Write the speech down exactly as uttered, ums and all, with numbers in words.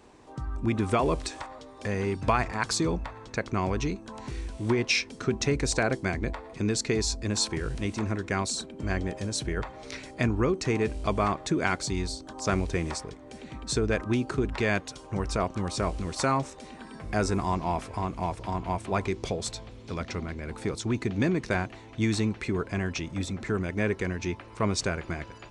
We developed a biaxial technology which could take a static magnet, in this case in a sphere, an eighteen hundred Gauss magnet in a sphere, and rotate it about two axes simultaneously, so that we could get north-south, north-south, north-south as an on-off, on-off, on-off, like a pulsed electromagnetic field. So we could mimic that using pure energy, using pure magnetic energy from a static magnet.